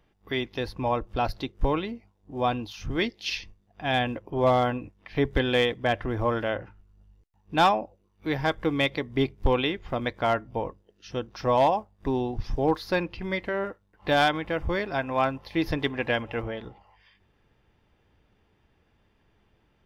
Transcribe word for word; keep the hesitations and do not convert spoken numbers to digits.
with a small plastic pulley, one switch and one triple A battery holder. Now we have to make a big pulley from a cardboard. So draw two four centimeter diameter wheel and one three centimeter diameter wheel.